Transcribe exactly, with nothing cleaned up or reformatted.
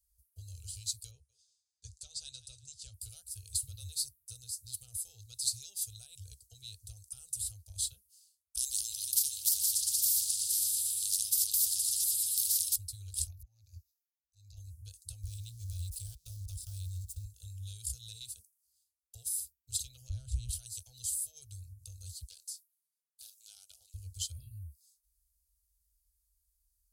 onnodig risico. Het kan zijn dat dat niet jouw karakter is, maar dan is het, dan is het dus maar een voorbeeld. Maar het is heel verleidelijk om je dan aan te gaan passen aan die natuurlijk gaat worden. En dan, dan ben je niet meer bij je kern, dan, dan ga je een, een, een leugen leven. Of misschien nog wel erger, je gaat je anders voordoen dan dat je bent. Hè, naar de andere persoon.